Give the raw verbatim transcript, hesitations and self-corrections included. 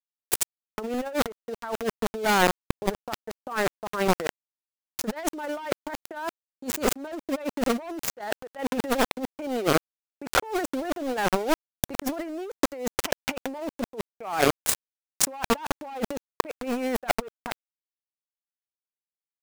And we know this is how we can learn, or the science behind it. So there's my light pressure. You see it's motivated at one step, but then he doesn't continue. We call this rhythm level because what it needs to do is take, take multiple strides. So I, that's why I just quickly use that with